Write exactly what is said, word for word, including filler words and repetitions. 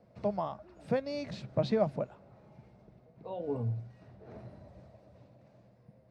Toma Fénix, pasiva afuera. Oh, bueno.